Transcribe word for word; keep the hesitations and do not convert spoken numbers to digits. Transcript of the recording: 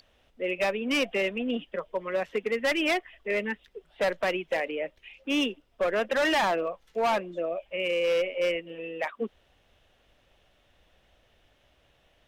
del gabinete de ministros como las secretarías deben ser paritarias. Y, por otro lado, cuando eh, en la justicia